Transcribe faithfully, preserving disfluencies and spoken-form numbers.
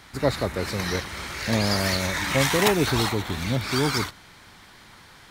難しかったりするので、えー、コントロールするときにね、すごく